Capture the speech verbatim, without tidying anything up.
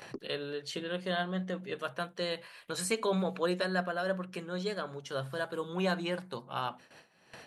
El chileno generalmente es bastante, no sé si cosmopolita es la palabra porque no llega mucho de afuera, pero muy abierto a,